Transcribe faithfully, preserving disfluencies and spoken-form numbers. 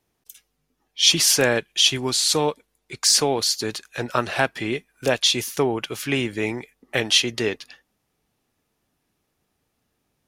She said she was so exhausted and unhappy that she thought of leaving, and she did.